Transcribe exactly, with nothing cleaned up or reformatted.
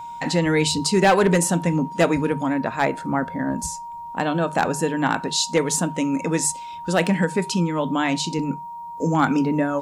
generation too, that would have been something that we would have wanted to hide from our parents. I don't know if that was it or not, but she, there was something, it was, it was like in her fifteen year old mind, she didn't want me to know